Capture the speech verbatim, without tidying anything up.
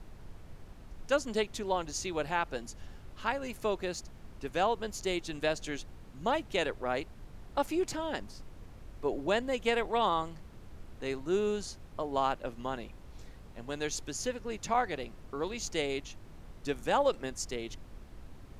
Doesn't take too long to see what happens. Highly focused, development stage investors might get it right a few times, but when they get it wrong, they lose a lot of money. And when they're specifically targeting early stage, development stage